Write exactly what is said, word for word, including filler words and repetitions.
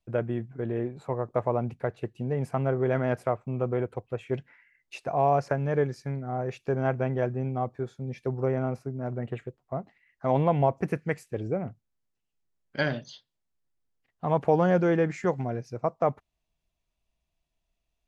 ya da bir böyle sokakta falan dikkat çektiğinde insanlar böyle hemen etrafında böyle toplaşır. İşte aa sen nerelisin? Aa işte nereden geldiğini, ne yapıyorsun? İşte buraya nasıl, nereden keşfettin falan. Yani onunla muhabbet etmek isteriz değil mi? Evet. Ama Polonya'da öyle bir şey yok maalesef. Hatta